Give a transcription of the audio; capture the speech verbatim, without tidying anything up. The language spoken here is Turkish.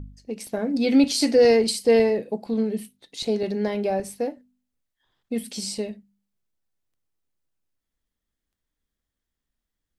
seksen. yirmi kişi de işte okulun üst şeylerinden gelse. yüz kişi.